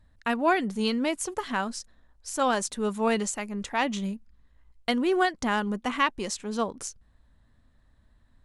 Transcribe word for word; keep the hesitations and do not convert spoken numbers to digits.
I warned the inmates of the house, so as to avoid a second tragedy, and we went down with the happiest results.